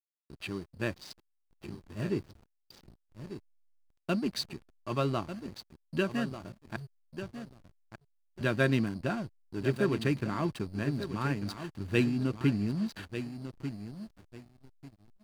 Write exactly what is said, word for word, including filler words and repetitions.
Best. Very very a mixture of a lot. Doth any man doubt that if they were taken out of men's minds vain opinions, vain opinions,